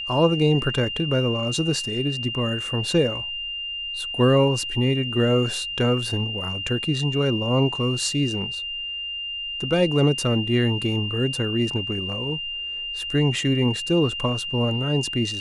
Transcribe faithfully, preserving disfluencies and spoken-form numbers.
All the game protected by the laws of the state is debarred from sale. Squirrels, pinnated grouse, doves, and wild turkeys enjoy long closed seasons. The bag limits on deer and game birds are reasonably low. Spring shooting still is possible on nine species